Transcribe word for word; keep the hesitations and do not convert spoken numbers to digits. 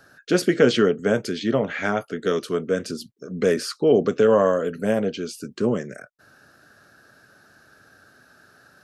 Just because you're Adventist, you don't have to go to Adventist-based school, but there are advantages to doing that.